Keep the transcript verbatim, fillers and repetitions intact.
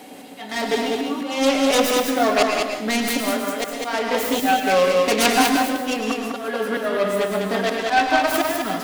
El canal de YouTube de estos bloggers mencionó el festival de cine que tenía más objetivos todos los bloggers de Monterrey para conocernos.